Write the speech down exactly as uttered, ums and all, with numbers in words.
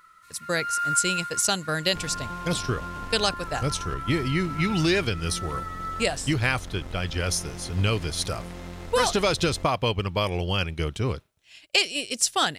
its bricks and seeing if it's sunburned interesting. That's true. Good luck with that. That's true. You you you live in this world. Yes. You have to digest this and know this stuff. Well, the rest of us just pop open a bottle of wine and go to it. It, it. It's fun.